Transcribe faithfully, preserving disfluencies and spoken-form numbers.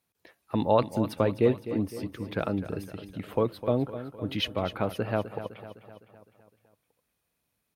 Am Ort sind zwei Geldinstitute ansässig, die Volksbank und die Sparkasse Herford.